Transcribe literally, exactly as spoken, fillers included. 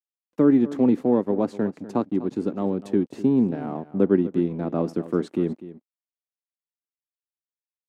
thirty to twenty-four over Western Kentucky, which is an oh and two team now, Liberty being now, that was their first game.